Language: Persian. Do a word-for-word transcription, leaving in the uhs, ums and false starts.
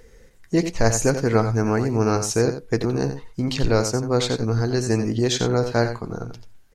یک تحصیلات راهنمایی مناسب بدون اینکه لازم باشد محل زندگیشان را ترک کنند.